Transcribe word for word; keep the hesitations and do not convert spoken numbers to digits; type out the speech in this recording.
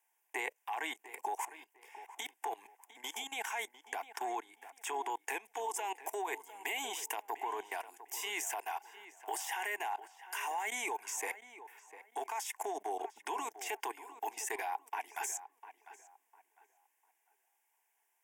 で歩いてごふん、一本右に入った通り、ちょうど天保山公園に面したところにある小さなおしゃれなかわいいお店、お菓子工房ドルチェというお店があります。